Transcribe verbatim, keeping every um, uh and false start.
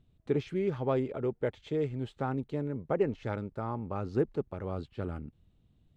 ترٛیٚشوٕے ہوٲیی اڈو پٮ۪ٹھٕ چھےٚ ہندوستان کٮ۪ن بڑٮ۪ن شہرن تام باضٲبطہٕ پروازٕ چلان۔